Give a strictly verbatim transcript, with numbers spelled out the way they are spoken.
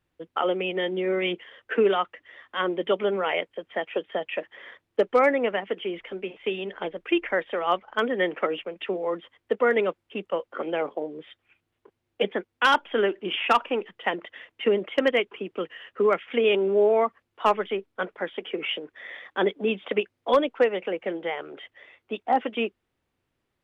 Ballymena, Newry, Coolock, and the Dublin riots, et cetera, et cetera. The burning of effigies can be seen as a precursor of and an encouragement towards the burning of people and their homes. It's an absolutely shocking attempt to intimidate people who are fleeing war, poverty and persecution, and it needs to be unequivocally condemned. The effigy